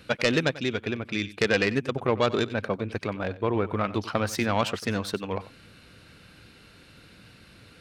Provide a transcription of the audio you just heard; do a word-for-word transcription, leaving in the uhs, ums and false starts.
بكلمك ليه بكلمك ليه كده؟ لان انت بكره وبعده ابنك او بنتك لما يكبروا ويكون عندهم خمس سنين او عشر سنين او سن مراهقه،